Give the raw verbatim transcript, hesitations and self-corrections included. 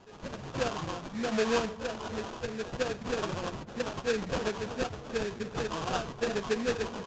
Number one, in the third,